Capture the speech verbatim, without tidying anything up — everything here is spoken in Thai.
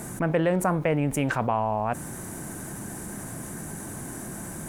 มันเป็นเรื่องจำเป็นจริงๆค่ะบอส